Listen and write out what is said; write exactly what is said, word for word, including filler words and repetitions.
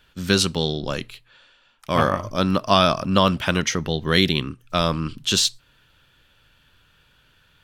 visible, like, or uh-huh. a, a non-penetrable rating. Um, just